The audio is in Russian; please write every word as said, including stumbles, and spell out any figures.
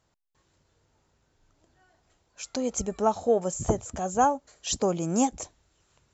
что я тебе плохого сет сказал что ли нет